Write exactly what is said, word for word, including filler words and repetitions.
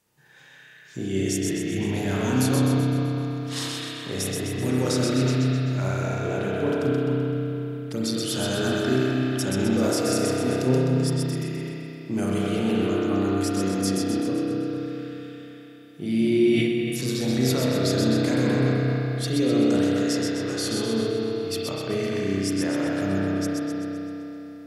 Y este, me avanzo, este, vuelvo a salir al aeropuerto. Entonces, pues adelante, saliendo hacia el aeropuerto, este, me orillé en el balcón a lo que estoy diciendo. Y pues empiezo a revisar mi carro. Se llevaron tarjetas de circulación, mis papeles, de arrancar.